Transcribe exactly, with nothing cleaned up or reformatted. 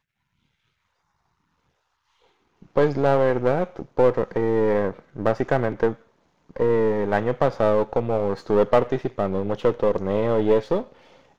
Pues la verdad, por eh, básicamente eh, el año pasado como estuve participando en mucho torneo y eso,